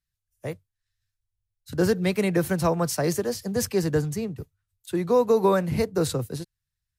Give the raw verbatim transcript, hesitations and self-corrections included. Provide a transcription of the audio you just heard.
right? So does it make any difference how much size it is? In this case, it doesn't seem to. So you go, go, go and hit those surfaces.